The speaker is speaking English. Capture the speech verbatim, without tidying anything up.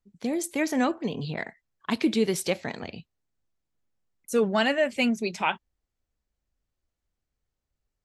there's, there's an opening here. I could do this differently. So one of the things we talked